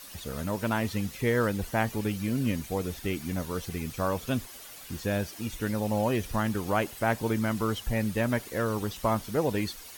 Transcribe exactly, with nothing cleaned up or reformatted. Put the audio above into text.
an organizing chair in the faculty union for the State University in Charleston. He says Eastern Illinois is trying to right faculty members' pandemic-era responsibilities